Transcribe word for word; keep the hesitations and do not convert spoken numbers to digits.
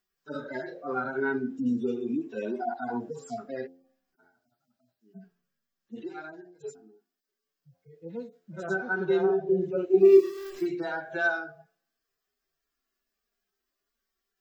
terkait pelarangan pinjol ini dari akar rumput sampai atasnya. Jadi arahnya ke sana. Ini berdasarkan demo pinjol ini tidak ada